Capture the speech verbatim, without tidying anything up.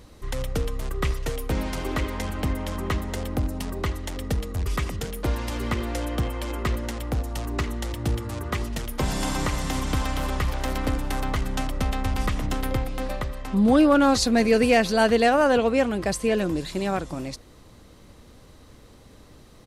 Muy buenos mediodías. La delegada del Gobierno en Castilla y León, Virginia Barcones.